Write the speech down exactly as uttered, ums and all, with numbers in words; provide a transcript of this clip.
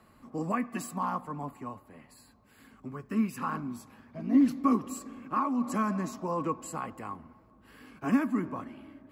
or wipe the smile from off your face. And with these hands and these boots, I will turn this world upside down. And everybody,